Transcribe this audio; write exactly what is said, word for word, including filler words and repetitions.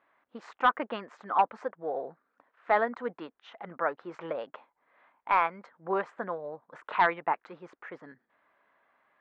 He struck against an opposite wall, fell into a ditch and broke his leg, and, worse than all, was carried back to his prison.